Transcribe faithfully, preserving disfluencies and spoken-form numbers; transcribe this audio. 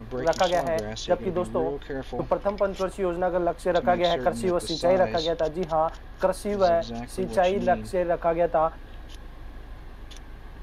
रखा गया है। जबकि दोस्तों तो प्रथम पंचवर्षीय योजना का लक्ष्य रखा गया है कृषि व सिंचाई रखा गया था। जी हाँ, कृषि व सिंचाई लक्ष्य रखा गया था।